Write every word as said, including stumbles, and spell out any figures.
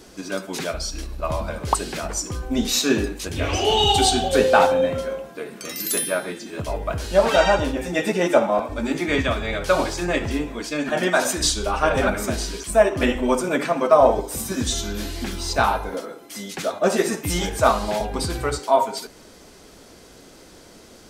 这是副驾驶，然后还有正驾驶。你是正驾驶，就是最大的那个，对，等于是整架飞机的老板。你要不讲他年年纪年纪可以讲吗？我年纪可以讲，我那个，但我现在已经，我现在还没满四十啦，还没满四十。在美国真的看不到四十以下的机长，而且是机长哦，不是 first officer。